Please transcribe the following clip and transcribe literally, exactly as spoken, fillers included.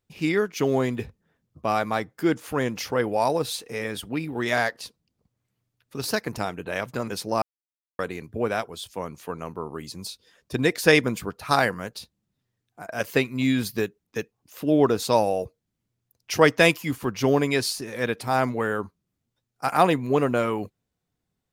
here, joined by my good friend Trey Wallace as we react for the second time today. I've done this live already, and boy, that was fun for a number of reasons. To Nick Saban's retirement, I think news that that floored us all. Trey, thank you for joining us at a time where I don't even want to know